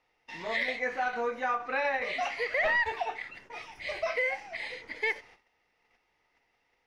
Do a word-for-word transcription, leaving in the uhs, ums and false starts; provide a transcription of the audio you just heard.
Mummy के साथ हो गया प्रैंक।